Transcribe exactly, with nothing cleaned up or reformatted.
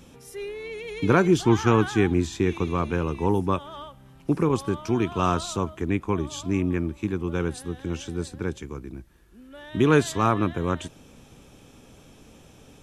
Dragi slušaoci emisije Ko dva bela goluba, upravo ste čuli glas Sofke Nikolić, snimljen hiljadu devetsto šezdeset treće. godine. Bila je slavna pevačica